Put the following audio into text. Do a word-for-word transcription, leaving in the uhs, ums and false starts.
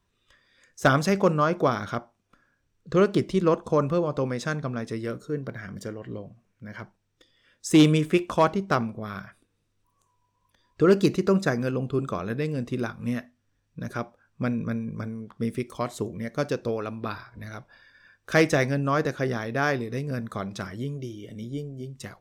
สามใช้คนน้อยกว่าครับธุรกิจที่ลดคนเพิ่มออโตเมชันกำไรจะเยอะขึ้นปัญหามันจะลดลงนะครับสี่มีฟิกคอสที่ต่ำกว่าธุรกิจที่ต้องจ่ายเงินลงทุนก่อนแล้วได้เงินทีหลังเนี่ยนะครับมันมันมันมีฟิกคอสสูงเนี่ยก็จะโตลำบากนะครับใครจ่ายเงินน้อยแต่ขยายได้หรือได้เงินก่อนจ่ายยิ่งดีอันนี้ยิ่งยิ่งแจ๋ว